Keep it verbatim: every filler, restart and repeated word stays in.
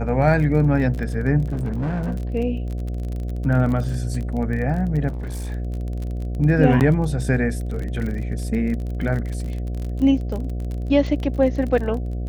algo, no hay antecedentes de nada. Okay. Nada más es así como de, ah, mira, pues un día ya. deberíamos hacer esto. Y yo le dije, sí, claro que sí. Listo, ya sé que puede ser bueno.